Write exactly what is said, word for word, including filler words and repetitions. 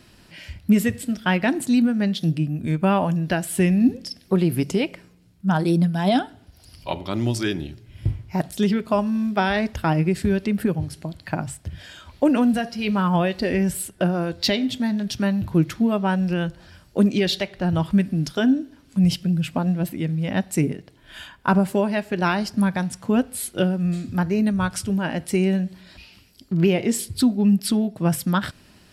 Mir sitzen drei ganz liebe Menschen gegenüber und das sind Uli Wittig, Marlene Meyer, Omran Moseni. Herzlich willkommen bei drei geführt, dem Führungspodcast. Und unser Thema heute ist äh, Change Management, Kulturwandel und ihr steckt da noch mittendrin und ich bin gespannt, was ihr mir erzählt. Aber vorher vielleicht mal ganz kurz, ähm, Marlene, magst du mal erzählen, wer ist Zug um Zug, was macht